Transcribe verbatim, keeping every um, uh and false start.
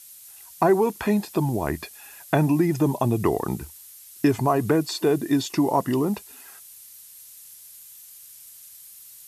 I will paint them white, and leave them unadorned. If my bedstead is too opulent,